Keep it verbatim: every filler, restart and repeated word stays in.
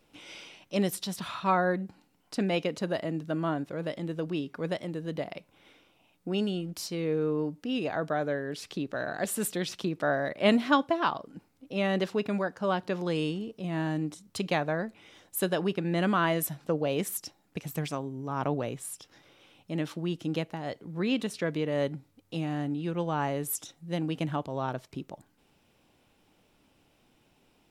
And it's just hard to make it to the end of the month or the end of the week or the end of the day. We need to be our brother's keeper, our sister's keeper, and help out. And if we can work collectively and together so that we can minimize the waste, because there's a lot of waste. And if we can get that redistributed and utilized, then we can help a lot of people.